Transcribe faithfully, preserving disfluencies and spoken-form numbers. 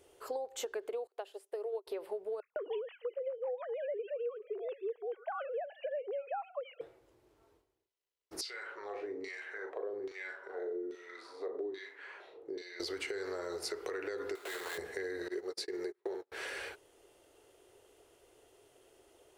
Хлопчики трьох та шести років. Обоє це ножинні поранення, забої. Звичайно, це переляк дитини, емоційний фон.